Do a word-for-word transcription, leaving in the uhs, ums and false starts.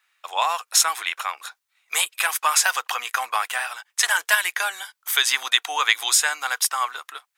Avoir sans vous les prendre. Mais quand vous pensez à votre premier compte bancaire, tu sais, dans le temps à l'école, là, vous faisiez vos dépôts avec vos scènes dans la petite enveloppe. Là.